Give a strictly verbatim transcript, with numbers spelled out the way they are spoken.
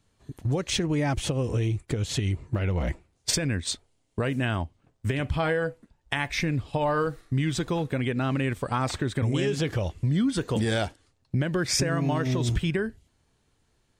what should we absolutely go see right away? Sinners, right now. Vampire, action, horror, musical. Going to get nominated for Oscars. Going to win. Musical. Musical. Yeah. Remember Sarah Marshall's mm. Peter?